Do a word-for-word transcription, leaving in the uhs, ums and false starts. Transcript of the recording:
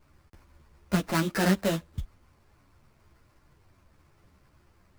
Татян карате.